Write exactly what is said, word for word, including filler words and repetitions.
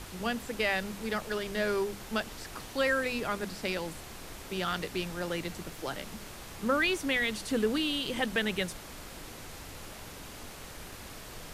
once again, we don't really know much clarity on the details beyond it being related to the flooding. Marie's marriage to Louis had been against